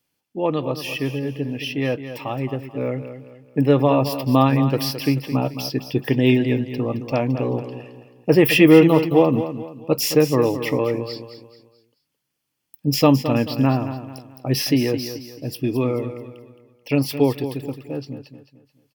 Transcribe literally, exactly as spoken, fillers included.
One of us shivered in a sheer tide of her. In the vast mind of street maps it took an alien to untangle, as if she were not one, but several Troys. And sometimes now I see us as we were, transported to the present.